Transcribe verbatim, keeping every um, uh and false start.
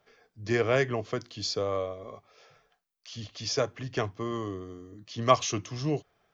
des règles en fait qui ça qui, qui s'appliquent un peu, euh, qui marchent toujours.